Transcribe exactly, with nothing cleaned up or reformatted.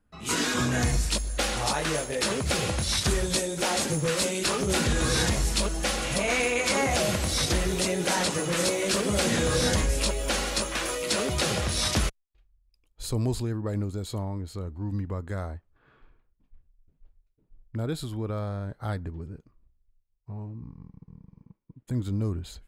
So mostly everybody knows that song. It's uh, Groove Me by Guy. Now this is what I, I did with it. Um, things to notice.